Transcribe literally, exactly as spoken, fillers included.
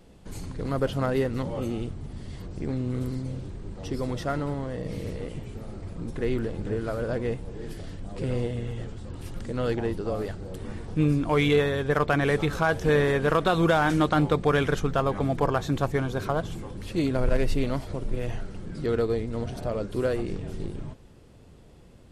Que una persona diez, ¿no? Y, y un chico muy sano, eh, increíble, increíble, la verdad que, que, que no doy crédito todavía. Hoy eh, derrota en el Etihad, eh, derrota dura no tanto por el resultado como por las sensaciones dejadas. Sí, la verdad que sí, ¿no? Porque yo creo que hoy no hemos estado a la altura y, y